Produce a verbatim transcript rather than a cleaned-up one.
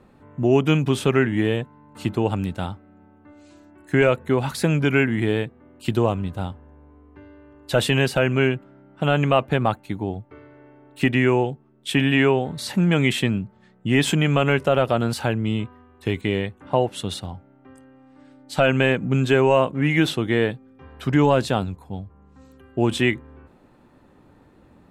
모든 부서를 위해 기도합니다. 교회학교 학생들을 위해 기도합니다. 자신의 삶을 하나님 앞에 맡기고 길이요 진리요 생명이신 예수님만을 따라가는 삶이 되게 하옵소서. 삶의 문제와 위기 속에 두려워하지 않고 오직